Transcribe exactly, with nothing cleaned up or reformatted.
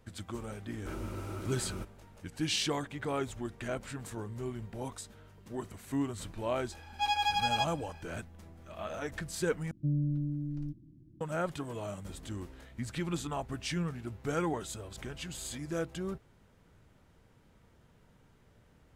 It's a good idea. Listen, if this Sharky guy's worth capturing for a million bucks worth of food and supplies, man, I want that. I, I could set me. Don't have to rely on this dude. He's given us an opportunity to better ourselves. Can't you see that, dude?